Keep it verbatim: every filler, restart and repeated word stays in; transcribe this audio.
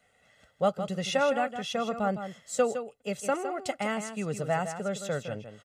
Welcome to the show, Doctor Chauvapun. So, if someone were to ask you as a vascular surgeon,